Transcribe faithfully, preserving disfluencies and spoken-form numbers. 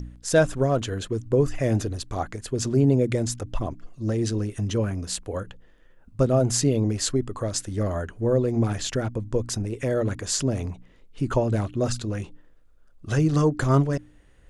Seth Rogers, with both hands in his pockets, was leaning against the pump, lazily enjoying the sport. But on seeing me sweep across the yard, whirling my strap of books in the air like a sling, he called out lustily, "Lay low, Conway!"